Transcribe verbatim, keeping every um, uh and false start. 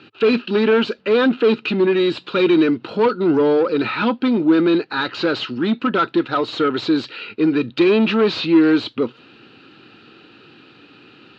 Faith leaders and faith communities played an important role in helping women access reproductive health services in the dangerous years before